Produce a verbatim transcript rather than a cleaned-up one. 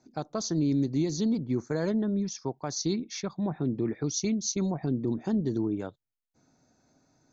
Aṭas n yimedyazen i d-yufraren am Yusef Uqasi, Cix Muḥend Ulḥusin, Si Muḥend Umḥend d wiyaḍ.